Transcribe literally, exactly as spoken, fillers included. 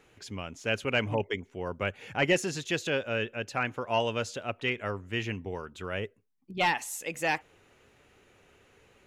six months. That's what I'm hoping for. But I guess this is just a, a, a time for all of us to update our vision boards, right? Yes, exactly.